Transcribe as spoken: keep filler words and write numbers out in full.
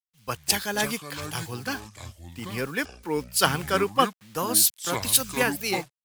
बच्चाका लागि खाता खोल्दा तिनीहरूले प्रोत्साहनका रूपमा दस प्रतिशत ब्याज दिए।